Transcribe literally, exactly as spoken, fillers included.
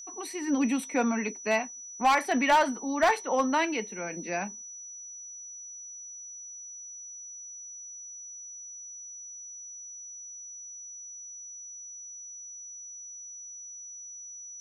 Yok mu sizin ucuz kömürlükte? Varsa biraz uğraş da ondan getir önce.